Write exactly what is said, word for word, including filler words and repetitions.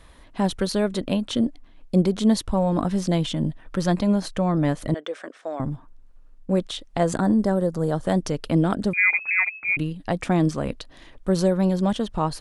has preserved an ancient indigenous poem of his nation presenting the storm myth in a different form, which, as undoubtedly authentic and not devoid, I translate, preserving as much as possible